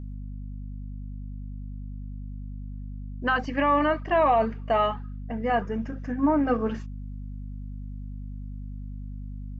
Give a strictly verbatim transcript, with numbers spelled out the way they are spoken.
No, ci provo un'altra volta e viaggio in tutto il mondo pur